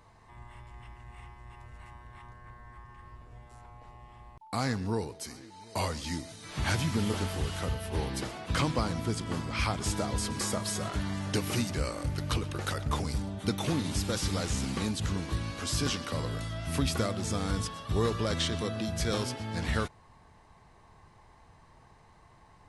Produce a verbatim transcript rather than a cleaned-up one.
I am royalty. Are you? Have you been looking for a cut of royalty? Come by and visit one of the hottest styles from the South Side. Davida, the Clipper Cut Queen. The Queen specializes in men's grooming, precision coloring, freestyle designs, royal black shape-up details, and hair